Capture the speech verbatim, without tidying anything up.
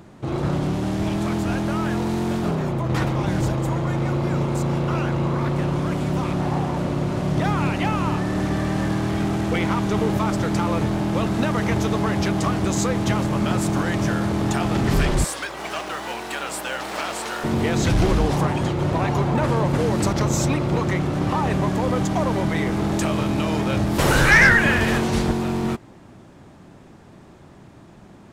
Touch that dial. Forget fire central radio news. I'm Rocket Ricky Bach. Yeah, yeah! We have to move faster, Talon. We'll never get to the bridge in time to save Jasmine. Masked Ranger, Talon thinks Smith Thunderbolt get us there faster. Yes, it would, old friend. But I could never afford such a sleek-looking, high-performance automobile. Talon know that... There it is!